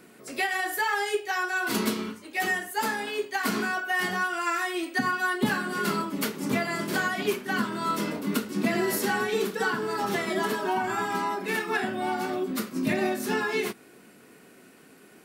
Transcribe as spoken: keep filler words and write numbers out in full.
Si quieres ser gitana, si quieres ser gitana, pero la gitana mañana. Si quieres ser gitana, si quieres ser gitana, pero la que vuelva. Si quieres ser